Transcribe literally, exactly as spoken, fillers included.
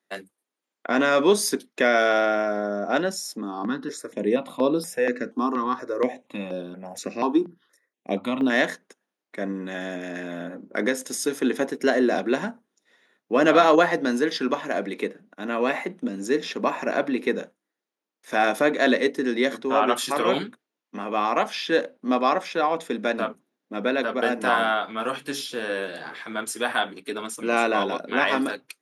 انا بص كأنس ما عملتش سفريات خالص. هي كانت مرة واحدة رحت آه، مع صحابي، أجرنا يخت. كان آه، أجازة الصيف اللي فاتت، لا اللي قبلها. وأنا بقى واحد منزلش البحر قبل كده، أنا واحد منزلش بحر قبل كده. ففجأة لقيت اليخت وهو متعرفش تعوم؟ بيتحرك. ما بعرفش ما بعرفش أقعد في البانيو، طب ما بالك طب بقى انت إن أعوم. ما روحتش آه، حمام سباحة قبل كده مثلا مع لا لا لا اصحابك مع لا حم... عيلتك؟